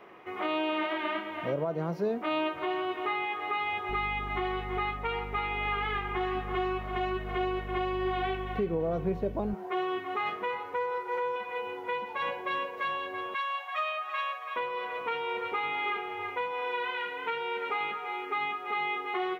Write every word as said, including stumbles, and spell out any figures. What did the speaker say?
अगर बाद यहाँ से ठीक होगा, फिर से अपन